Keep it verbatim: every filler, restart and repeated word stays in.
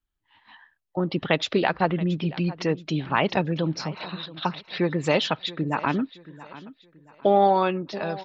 Und die Brettspielakademie, die bietet die Weiterbildung zur Fachkraft für Gesellschaftsspiele an. Und äh,